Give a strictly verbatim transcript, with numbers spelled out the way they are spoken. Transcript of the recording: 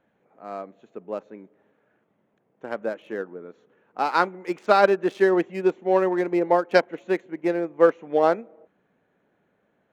Um, it's just a blessing to have that shared with us. Uh, I'm excited to share with you this morning. We're going to be in Mark chapter six, beginning with verse one.